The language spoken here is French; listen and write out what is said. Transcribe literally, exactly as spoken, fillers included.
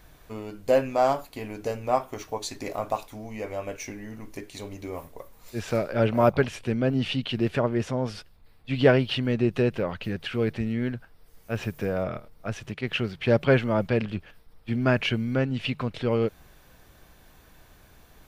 euh, Danemark, et le Danemark, je crois que c'était un partout, il y avait un match nul, ou peut-être qu'ils ont mis deux un, quoi. C'est ça. Ah, je me rappelle, c'était magnifique, et l'effervescence du Gary qui met des têtes alors qu'il a toujours été nul. Ah, c'était euh, ah, c'était quelque chose. Puis après, je me rappelle du, du match magnifique contre le,